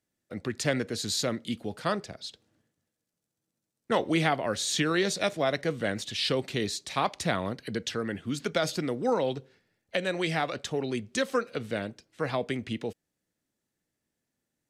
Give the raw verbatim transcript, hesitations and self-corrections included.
and pretend that this is some equal contest. No, we have our serious athletic events to showcase top talent and determine who's the best in the world, and then we have a totally different event for helping people.